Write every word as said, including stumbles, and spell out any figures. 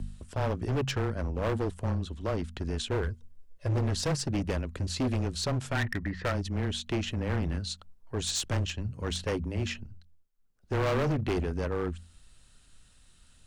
the fall of immature and larval forms of life to this earth, and the necessity then of conceiving of some factor besides mere stationariness, or suspension, or stagnation. There are other data that are